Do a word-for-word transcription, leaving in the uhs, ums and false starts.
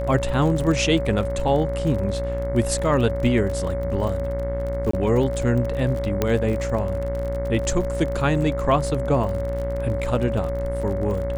Our towns were shaken of tall kings with scarlet beards like blood. The world turned empty where they trod. They took the kindly cross of God and cut it up for wood.